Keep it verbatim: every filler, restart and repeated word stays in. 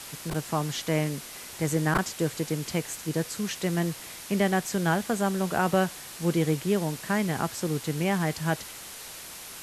Reform stellen. Der Senat dürfte dem Text wieder zustimmen. In der Nationalversammlung aber, wo die Regierung keine absolute Mehrheit hat,